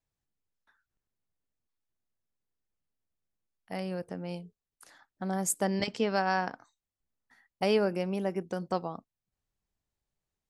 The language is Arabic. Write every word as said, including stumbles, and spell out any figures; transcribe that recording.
ايوه تمام. انا هستناكي بقى. ايوه جميلة جدا طبعا.